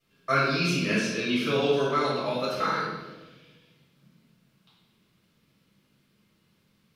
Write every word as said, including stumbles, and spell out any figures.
uneasiness and you feel overwhelmed all the time.